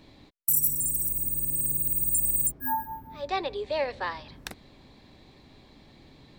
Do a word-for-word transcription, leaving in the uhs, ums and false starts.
Identity verified.